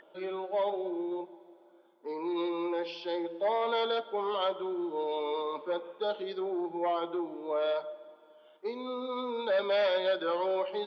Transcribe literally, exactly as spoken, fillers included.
الغرور إن الشيطان لكم عدو فاتخذوه عدوا إنما يدعو حزبه